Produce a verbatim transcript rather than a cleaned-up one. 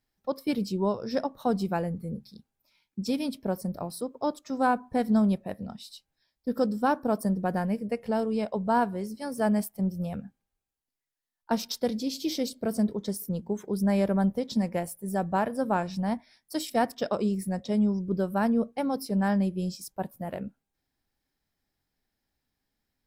potwierdziło, że obchodzi walentynki. dziewięć procent osób odczuwa pewną niepewność. Tylko dwa procent badanych deklaruje obawy związane z tym dniem. Aż czterdzieści sześć procent uczestników uznaje romantyczne gesty za bardzo ważne, co świadczy o ich znaczeniu w budowaniu emocjonalnej więzi z partnerem.